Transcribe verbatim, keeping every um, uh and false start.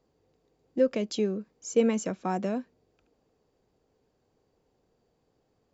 look at you, same as your father?